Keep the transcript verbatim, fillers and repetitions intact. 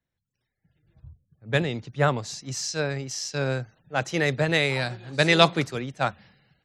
Bene, închipiamos. Is, uh, is uh, latine bene, uh, bene loquitur ita.